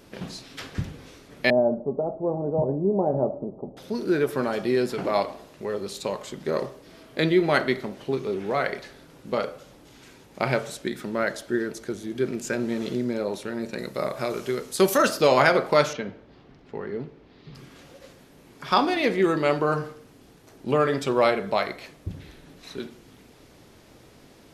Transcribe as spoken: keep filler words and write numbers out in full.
And so that's where I want to go. And you might have some completely different ideas about where this talk should go. And you might be completely right, but I have to speak from my experience because you didn't send me any emails or anything about how to do it. So first, though, I have a question for you. How many of you remember learning to ride a bike? So